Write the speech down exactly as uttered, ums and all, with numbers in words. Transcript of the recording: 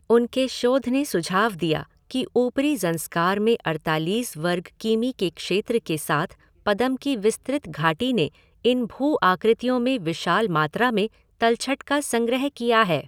उनके शोध ने सुझाव दिया कि ऊपरी ज़ंस्कार में अड़तालीस वर्ग किमी के क्षेत्र के साथ पदम की विस्तृत घाटी ने इन भू आकृतियों में विशाल मात्रा में तलछट का संग्रह किया है।